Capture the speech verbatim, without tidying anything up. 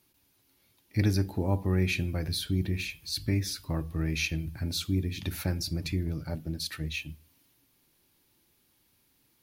It is a cooperation by the Swedish Space Corporation and Swedish Defence Materiel Administration.